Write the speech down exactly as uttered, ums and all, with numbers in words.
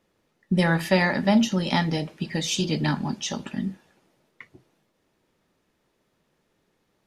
Their affair eventually ended because she did not want children.